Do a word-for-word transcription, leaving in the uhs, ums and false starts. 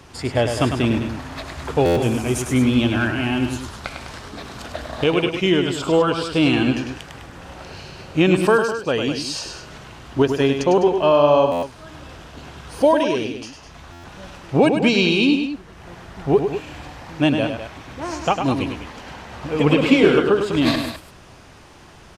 She has something cold and ice creamy in her hands. It would appear the scores stand in first place with a total of forty-eight would be would, Linda, stop moving. It would appear the person in